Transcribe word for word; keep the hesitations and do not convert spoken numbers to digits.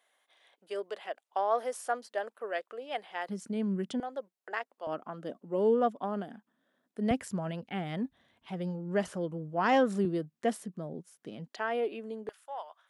Gilbert had all his sums done correctly and had his name written on the blackboard on the roll of honor. The next morning Anne, having wrestled wildly with decimals the entire evening before,